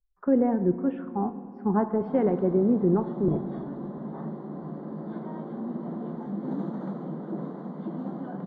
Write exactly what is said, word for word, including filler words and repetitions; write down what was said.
scolaires de Cocherans sont rattachés à l'académie de Nancy-Metz.